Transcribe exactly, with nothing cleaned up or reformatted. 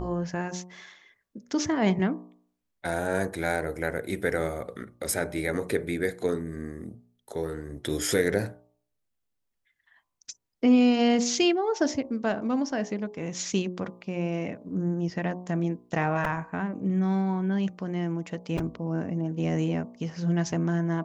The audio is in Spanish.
cosas. Tú sabes, ¿no? Ah, claro, claro. Y pero, mm, o sea, digamos que vives con, con tu suegra. Eh, sí, vamos a decir, va- vamos a decir lo que sí, porque mi suegra también trabaja, no, no dispone de mucho tiempo en el día a día, quizás una semana